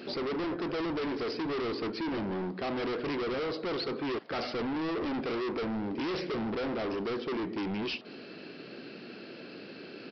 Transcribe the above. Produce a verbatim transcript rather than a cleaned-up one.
Să vedem câte lubeniță, sigur o să ținem în camere frigă, dar eu sper să fie, ca să nu întrerupem. Este un brand al județului Timiș.